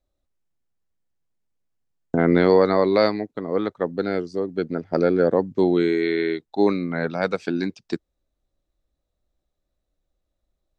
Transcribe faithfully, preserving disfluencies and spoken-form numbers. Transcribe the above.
يعني هو انا والله ممكن اقول لك ربنا يرزقك بابن الحلال يا رب، ويكون الهدف اللي انت